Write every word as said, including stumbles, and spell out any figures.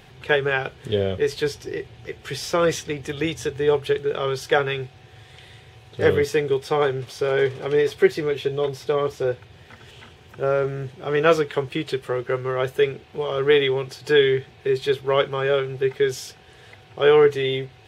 came out. Yeah. It's just it, it precisely deleted the object that I was scanning yeah. every single time. So I mean, it's pretty much a non-starter. Um, I mean, as a computer programmer, I think what I really want to do is just write my own, because I already